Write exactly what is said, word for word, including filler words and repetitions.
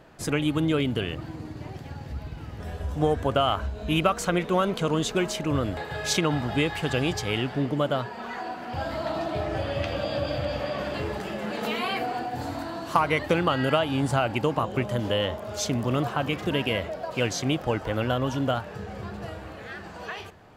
스를 입은 여인들. 무엇보다 이 박 삼 일 동안 결혼식을 치르는 신혼부부의 표정이 제일 궁금하다. 하객들 만나라 인사하기도 바쁠 텐데 신부는 하객들에게 열심히 볼펜을 나눠준다.